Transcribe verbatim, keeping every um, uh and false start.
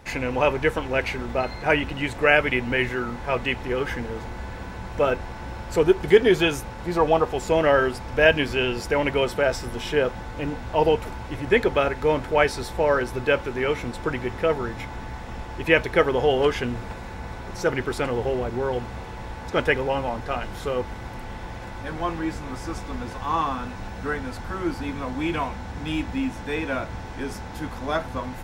And we'll have a different lecture about how you can use gravity to measure how deep the ocean is. But so the, the good news is these are wonderful sonars. The bad news is they only go as fast as the ship. And although if you think about it, going twice as far as the depth of the ocean is pretty good coverage. If you have to cover the whole ocean, seventy percent of the whole wide world, it's going to take a long, long time. So, and one reason the system is on during this cruise, even though we don't need these data, is to collect them